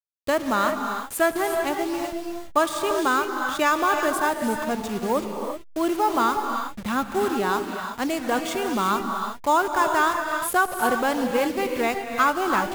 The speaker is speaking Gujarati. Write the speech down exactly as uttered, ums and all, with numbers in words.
ઉત્તરમાં સધન એવન્યુ, પશ્ચિમમાં શ્યામા પ્રસાદ મુખર્જી રોડ, પૂર્વમાં ઢાકુરિયા અને દક્ષિણમાં કોલકાતા સબ અર્બન રેલવે ટ્રેક આવેલા છે.